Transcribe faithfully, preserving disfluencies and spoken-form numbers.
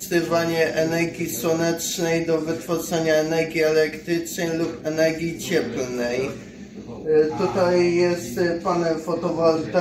Wykorzystywanie energii słonecznej do wytworzenia energii elektrycznej lub energii cieplnej. Tutaj jest panel fotowoltaiczny.